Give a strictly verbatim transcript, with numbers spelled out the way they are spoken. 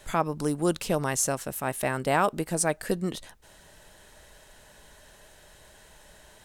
Probably would kill myself if I found out, because I couldn't